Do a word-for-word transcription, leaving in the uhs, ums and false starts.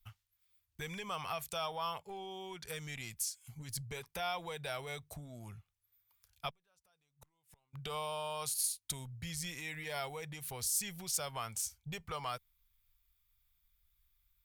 Dem name am after one old emirate with better weather wey cool. Abuja start dey grow from dust to busy area wey dey for civil servants, diplomats,